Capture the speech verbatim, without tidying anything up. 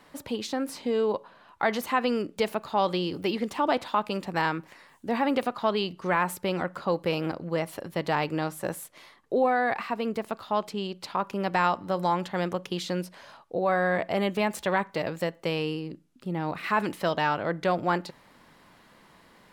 Patients who are just having difficulty, that you can tell by talking to them, they're having difficulty grasping or coping with the diagnosis, or having difficulty talking about the long-term implications or an advance directive that they, you know, haven't filled out or don't want to.